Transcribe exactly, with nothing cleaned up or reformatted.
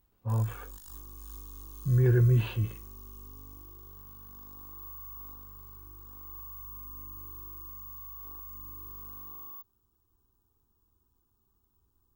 of Miramichi.